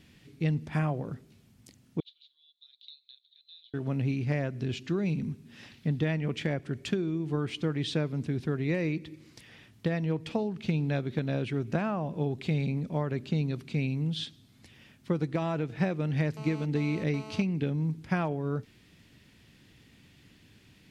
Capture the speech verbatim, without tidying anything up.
in power, which was ruled by King Nebuchadnezzar when he had this dream. In Daniel chapter two, verse thirty-seven through thirty-eight, Daniel told King Nebuchadnezzar, "Thou, O king, art a king of kings, for the God of heaven hath given thee a kingdom, power,